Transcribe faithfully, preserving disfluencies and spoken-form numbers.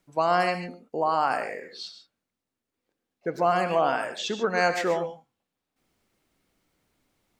divine lies. Divine lies. Supernatural